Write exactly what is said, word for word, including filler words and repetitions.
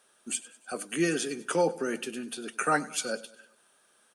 have gears incorporated into the crankset